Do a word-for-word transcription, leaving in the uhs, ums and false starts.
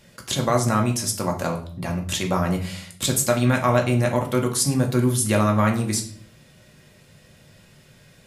Třeba známý cestovatel Dan Přibáň. Představíme ale i neortodoxní metodu vzdělávání vys-